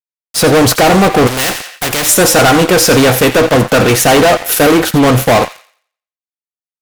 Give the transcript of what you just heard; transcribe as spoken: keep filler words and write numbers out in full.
Segons Carme Cornet, aquesta ceràmica seria feta pel terrissaire Fèlix Montfort.